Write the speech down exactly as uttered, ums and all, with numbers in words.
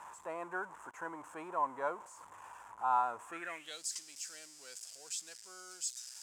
standard for trimming feet on goats. Uh, feet on goats can be trimmed with horse nippers,